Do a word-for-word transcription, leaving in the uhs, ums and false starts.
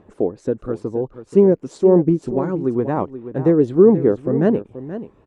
For, said Percival, seeing that the storm beats wildly without, and there is room here for many.